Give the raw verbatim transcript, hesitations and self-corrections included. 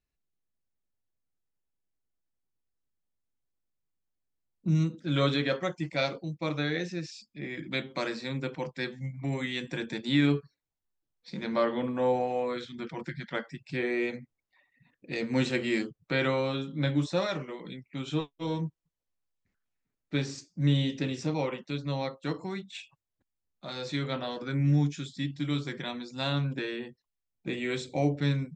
Mm, Lo llegué a practicar un par de veces, eh, me parece un deporte muy entretenido, sin embargo no es un deporte que practique eh, muy seguido, pero me gusta verlo, incluso pues mi tenista favorito es Novak Djokovic, ha sido ganador de muchos títulos, de Grand Slam, de, de U S Open,